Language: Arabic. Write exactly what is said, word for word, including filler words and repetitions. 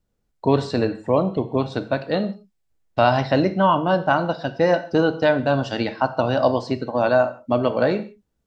كورس للفرونت وكورس الباك اند، فهيخليك نوعا ما انت عندك خلفيه تقدر تعمل بيها مشاريع حتى وهي اه بسيطه تاخد عليها مبلغ قليل،